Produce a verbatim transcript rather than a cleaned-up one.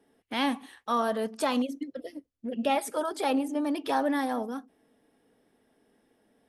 है। और चाइनीज में पता है, गैस करो चाइनीज में मैंने क्या बनाया होगा।